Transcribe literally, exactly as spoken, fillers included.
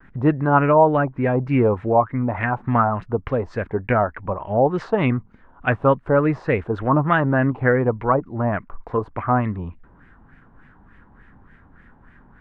did not at all like the idea of walking the half mile to the place after dark, but all the same, I felt fairly safe, as one of my men carried a bright lamp close behind me.